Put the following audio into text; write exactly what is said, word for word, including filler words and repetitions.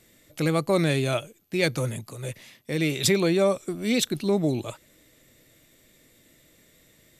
ajatteleva kone ja tietoinen kone. Eli silloin jo viisikymmentäluvulla